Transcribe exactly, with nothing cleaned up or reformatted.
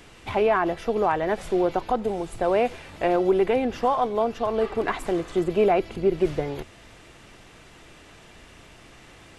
الحقيقه على شغله على نفسه وتقدم مستواه، واللي جاي ان شاء الله ان شاء الله يكون احسن لتريزيجيه، لعيب كبير جدا يعني.